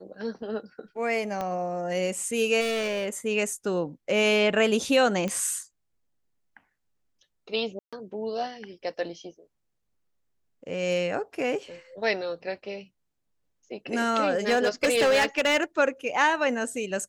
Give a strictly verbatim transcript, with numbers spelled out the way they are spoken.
Bueno, eh, sigue, sigues tú. Eh, religiones. Krishna, Buda y catolicismo. Eh, ok. Bueno, creo que sí, cre- No, Krishna, yo los pues te voy a Krishnas. creer porque, ah, bueno, sí, los